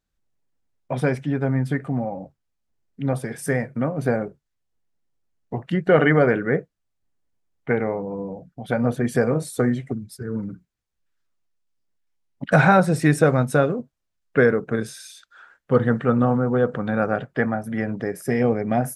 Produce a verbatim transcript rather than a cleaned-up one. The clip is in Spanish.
O sea, es que yo también soy como, no sé, C, ¿no? O sea, poquito arriba del B, pero, o sea, no soy c dos, soy como c uno. Ajá, o sea, sí es avanzado, pero pues, por ejemplo, no me voy a poner a dar temas bien de C o de más